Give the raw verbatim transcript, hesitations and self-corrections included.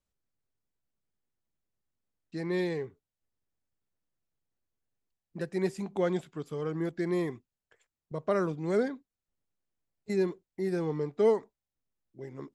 Tiene, ya tiene cinco años su procesador, el mío tiene, va para los nueve. Y de, y de momento, güey, no,